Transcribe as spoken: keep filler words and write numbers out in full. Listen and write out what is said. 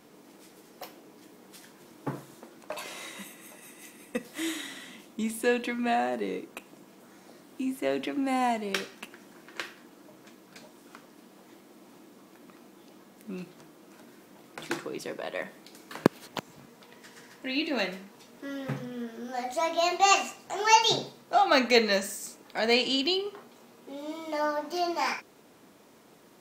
He's so dramatic. He's so dramatic. Mm. Two toys are better. What are you doing? Mm, let's get in bed. I'm ready. Oh my goodness. Are they eating? No, they're not.